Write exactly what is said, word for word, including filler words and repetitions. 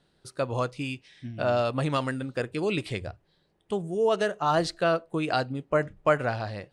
उसका बहुत ही महिमा मंडन करके वो लिखेगा। तो वो अगर आज का कोई आदमी पढ़ पढ़ रहा है